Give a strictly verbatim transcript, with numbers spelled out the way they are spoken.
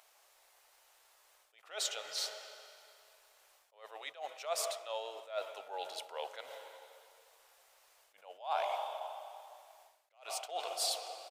We Christians, however, we don't just know that the world is broken, we know why. God has told us.